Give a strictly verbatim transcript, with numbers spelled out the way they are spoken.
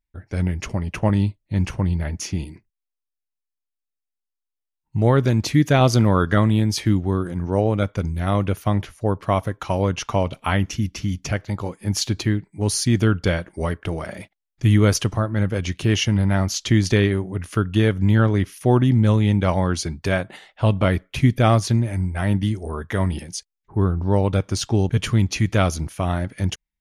than in twenty twenty and twenty nineteen. More than two thousand Oregonians who were enrolled at the now-defunct for-profit college called I T T Technical Institute will see their debt wiped away. The U S Department of Education announced Tuesday it would forgive nearly forty million dollars in debt held by two thousand ninety Oregonians who were enrolled at the school between two thousand five and